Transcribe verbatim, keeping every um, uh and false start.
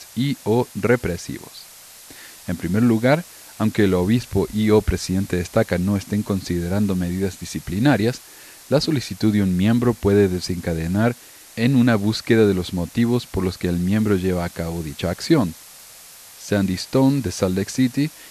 y o represivos. En primer lugar, aunque el obispo y o presidente de estaca no estén considerando medidas disciplinarias, la solicitud de un miembro puede desencadenar en una búsqueda de los motivos por los que el miembro lleva a cabo dicha acción. Sandy Stone, de Salt Lake City,